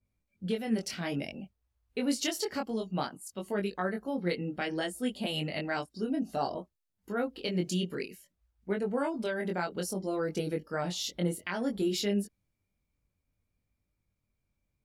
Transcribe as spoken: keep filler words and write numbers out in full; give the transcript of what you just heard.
Given the timing, it was just a couple of months before the article written by Leslie Kean and Ralph Blumenthal broke in the Debrief, where the world learned about whistleblower David Grush and his allegations